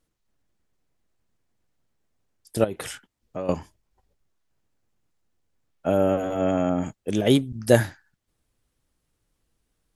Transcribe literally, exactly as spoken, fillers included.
سترايكر. اه. آه، اللعيب ده